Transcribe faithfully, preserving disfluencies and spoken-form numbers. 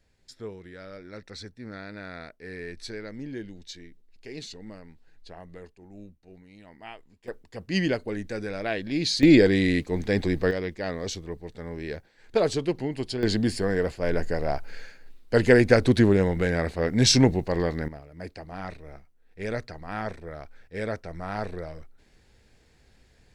storia l'altra settimana e c'era Mille Luci, che insomma c'era Bertolucci, Mino, ma capivi la qualità della Rai? Lì sì, eri contento di pagare il canone, adesso te lo portano via. Però a un certo punto c'è l'esibizione di Raffaella Carrà. Per carità, tutti vogliamo bene a Raffaella, nessuno può parlarne male, ma è Tamarra, era Tamarra, era Tamarra.